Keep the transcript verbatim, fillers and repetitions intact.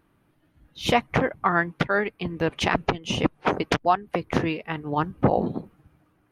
Scheckter earned third in the championship with one victory and one pole.